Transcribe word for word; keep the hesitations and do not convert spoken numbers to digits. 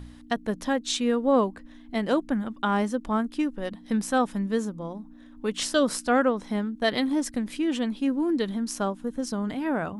At the touch she awoke, and opened up eyes upon Cupid, himself invisible, which so startled him that in his confusion he wounded himself with his own arrow.